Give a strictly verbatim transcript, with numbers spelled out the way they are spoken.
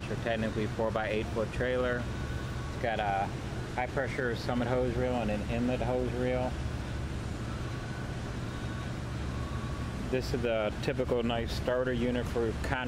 They're technically four by eight foot trailer. It's got a high pressure summit hose reel and an inlet hose reel. This is the typical nice starter unit for con